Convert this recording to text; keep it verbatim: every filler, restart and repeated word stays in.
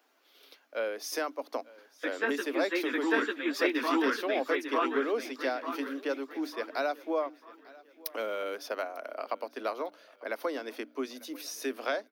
Euh, c'est important. Euh, mais c'est vrai que ce côté certification, en fait, ce qui est rigolo, c'est qu'il fait d'une pierre deux coups. C'est-à-dire à la fois, euh, ça va rapporter de l'argent, mais à la fois, il y a un effet positif, c'est vrai,